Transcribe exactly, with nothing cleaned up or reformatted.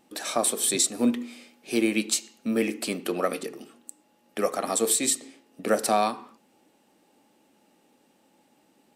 haasofsiisni hundi hiriirichi milkiin xumurame jedhu. Dura kan haasofsiisni durataa